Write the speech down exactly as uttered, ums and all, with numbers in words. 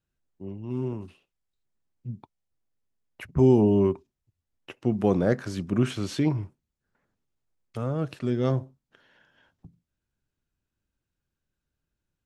Hum, tipo, tipo bonecas e bruxas assim? Ah, que legal.